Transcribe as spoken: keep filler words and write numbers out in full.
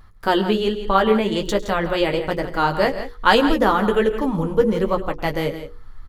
கல்வியில் பாலின ஏற்றத்தாழ்வை அடைப்பதற்காக ஐம்பது ஆண்டுகளுக்கும் முன்பு நிறுவப்பட்டது.